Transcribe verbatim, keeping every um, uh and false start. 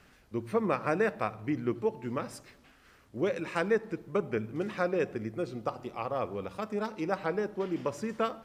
دونك فما علاقه بين لو بور دو ماسك والحالات تتبدل من حالات اللي تنجم تعطي اعراض ولا خطره الى حالات تولي بسيطه